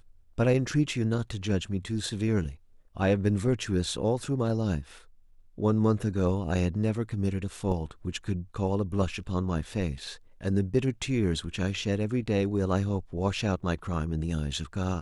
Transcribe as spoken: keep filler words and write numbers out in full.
But I entreat you not to judge me too severely. I have been virtuous all through my life. One month ago I had never committed a fault which could call a blush upon my face, and the bitter tears which I shed every day will, I hope, wash out my crime in the eyes of God.